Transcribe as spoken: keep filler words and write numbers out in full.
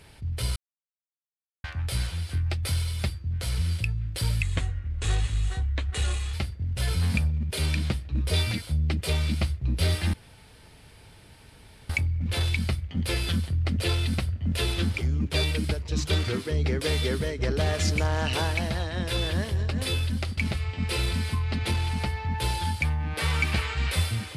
You got the Duchess to the reggae, reggae, reggae last night.